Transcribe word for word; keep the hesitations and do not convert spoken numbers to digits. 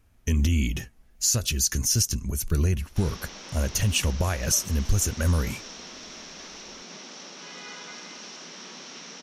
Indeed, such is consistent with related work on attentional bias and implicit memory.